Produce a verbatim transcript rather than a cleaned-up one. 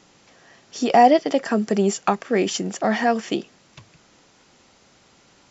He added that the company's operations are healthy.